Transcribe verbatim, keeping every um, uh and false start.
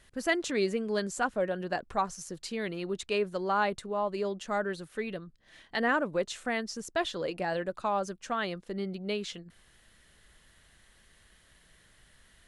For centuries, England suffered under that process of tyranny which gave the lie to all the old charters of freedom, and out of which France especially gathered a cause of triumph and indignation.